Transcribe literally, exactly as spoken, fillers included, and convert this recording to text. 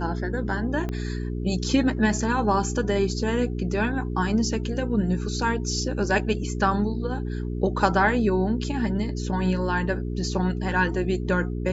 mesafede. Ben de iki mesela vasıta değiştirerek gidiyorum ve aynı şekilde bu nüfus artışı özellikle İstanbul'da o kadar yoğun ki hani son yıllarda son herhalde bir dört beş